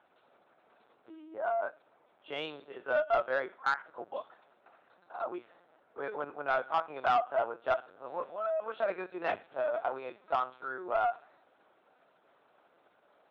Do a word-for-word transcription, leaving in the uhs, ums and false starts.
the uh, James is a, a very practical book. Uh, we, we when when I was talking about uh, with Justin, what, what, what should I go through next? Uh, we had gone through. Uh,